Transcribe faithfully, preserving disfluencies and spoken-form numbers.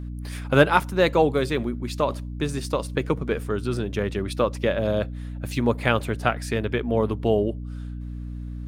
And then after their goal goes in, we, we start to, business starts to pick up a bit for us, doesn't it, J J? We start to get uh, a few more counter attacks in, a bit more of the ball.